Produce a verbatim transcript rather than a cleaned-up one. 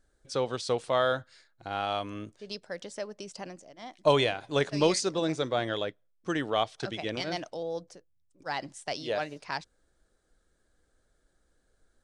It's over so far. Um, Did you purchase it with these tenants in it? Oh yeah. Like so most of the buildings I'm buying are like pretty rough to okay. begin and with. And then old rents that you yeah. wanted to cash